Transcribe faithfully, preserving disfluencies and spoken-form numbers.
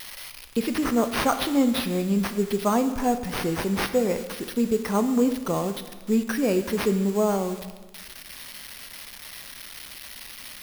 If it is not such an entering into the divine purposes and spirit that we become with God recreators in the world.